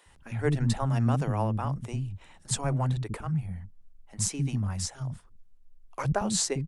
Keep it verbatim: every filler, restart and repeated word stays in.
I heard him tell my mother all about thee, and so I wanted to come here, and see thee myself. Art thou sick?